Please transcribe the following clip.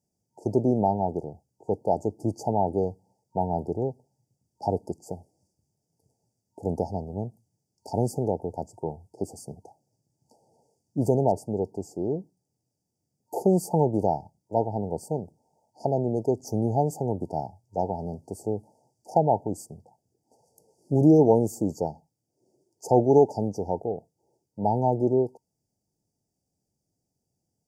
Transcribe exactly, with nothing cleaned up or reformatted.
그들이 망하기를, 그것도 아주 비참하게 망하기를 바랬겠죠. 그런데 하나님은 다른 생각을 가지고 계셨습니다. 이전에 말씀드렸듯이 큰 성읍이다 라고 하는 것은 하나님에게 중요한 성읍이다 라고 하는 뜻을 포함하고 있습니다. 우리의 원수이자 적으로 간주하고 망하기를